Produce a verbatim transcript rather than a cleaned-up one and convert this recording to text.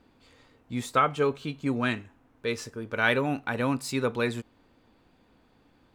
You stop Joe Keek, you win, basically. But I don't I don't see the Blazers